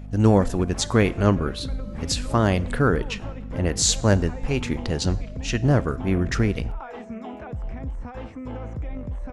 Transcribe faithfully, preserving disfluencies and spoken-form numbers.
The North, with its great numbers, its fine courage, and its splendid patriotism, should never be retreating.